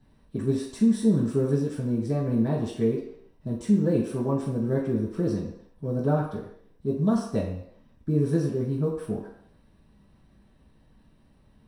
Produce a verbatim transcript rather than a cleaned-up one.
It was too soon for a visit from the examining magistrate, and too late for one from the director of the prison, or the doctor. It must, then, be the visitor he hoped for.